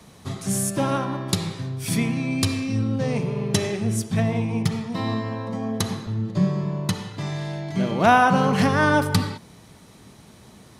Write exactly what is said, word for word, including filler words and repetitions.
to stop feeling this pain. No, I don't have to